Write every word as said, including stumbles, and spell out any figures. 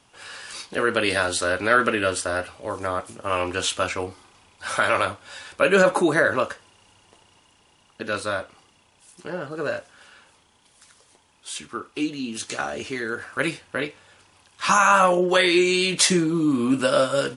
Everybody has that, and everybody does that, or not. I'm just special. I don't know. But I do have cool hair, look. It does that. Yeah, look at that. Super eighties guy here. Ready? Ready? Highway to the